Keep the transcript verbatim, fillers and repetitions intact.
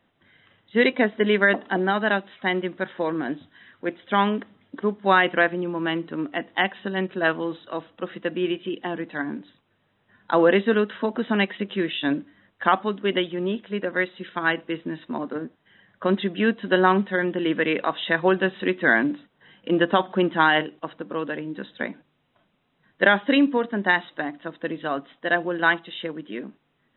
Zurich has delivered another outstanding performance with strong group-wide revenue momentum at excellent levels of profitability and returns. Our resolute focus on execution, coupled with a uniquely diversified business model, contribute to the long-term delivery of shareholders' returns in the top quintile of the broader industry. There are three important aspects of the results that I would like to share with you.